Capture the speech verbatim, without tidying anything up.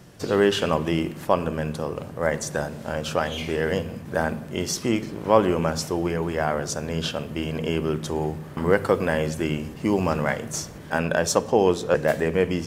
Consideration of the fundamental rights that are enshrined therein, that it speaks volume as to where we are as a nation, being able to recognize the human rights. And I suppose that there may be